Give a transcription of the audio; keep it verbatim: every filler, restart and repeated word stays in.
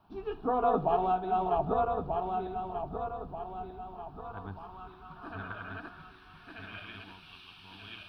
Did you just throw another bottle at me? I'll throw another bottle at me. I'll throw another bottle at me. I missed.